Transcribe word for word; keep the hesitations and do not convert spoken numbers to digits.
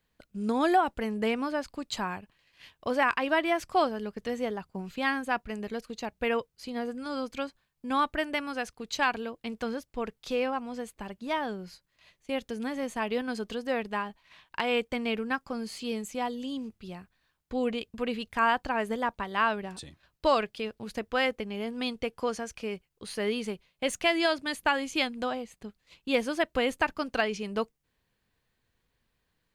no lo aprendemos a escuchar, o sea, hay varias cosas, lo que tú decías, la confianza, aprenderlo a escuchar, pero si nosotros no aprendemos a escucharlo, entonces ¿por qué vamos a estar guiados? ¿Cierto? Es necesario nosotros de verdad eh, tener una conciencia limpia, puri- purificada a través de la palabra, sí. Porque usted puede tener en mente cosas que usted dice, es que Dios me está diciendo esto, y eso se puede estar contradiciendo